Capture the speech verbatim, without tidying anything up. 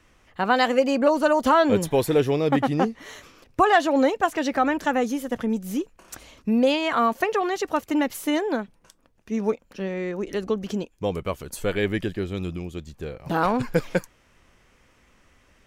Avant l'arrivée des blouses de l'automne. As-tu passé la journée en bikini? Pas la journée, parce que j'ai quand même travaillé cet après-midi. Mais en fin de journée, j'ai profité de ma piscine. Puis oui, j'ai... oui, let's go le bikini. Bon, ben parfait. Tu fais rêver quelques-uns de nos auditeurs. Bon.